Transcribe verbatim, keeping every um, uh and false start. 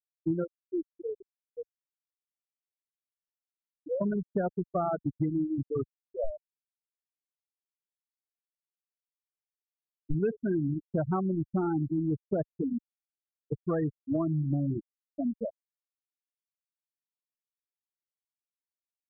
You know, Romans chapter five, beginning in verse twelve. Listen to how many times in this section the phrase one man comes up.